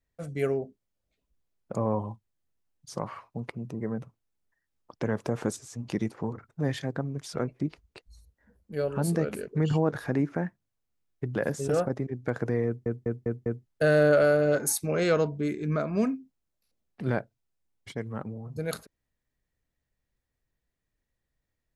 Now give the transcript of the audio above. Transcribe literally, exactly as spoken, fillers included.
بيرو. اه صح، ممكن تيجي منها. كنت لعبتها في اساسن كريد فور. ماشي، هكمل سؤال فيك. يلا سؤال يا عندك مين باشا. هو الخليفة اللي أسس ايوه. مدينة بغداد؟ آه آه اسمه ايه يا ربي، المأمون. لا، مش المأمون. اديني اختيار.